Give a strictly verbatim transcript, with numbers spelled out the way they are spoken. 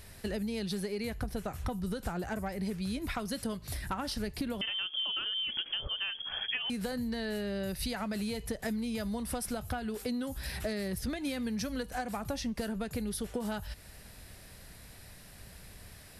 الأمنية الجزائرية قبضت على أربع إرهابيين بحوزتهم عشرة كيلو إذا في عمليات أمنية منفصلة. قالوا إنه ثمانية من جملة أربعة عشر كرهبة كانوا يسوقوها